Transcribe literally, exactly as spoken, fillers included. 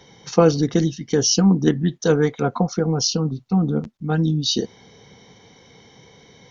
La phase de qualification débute avec la confirmation du temps de Magnussen.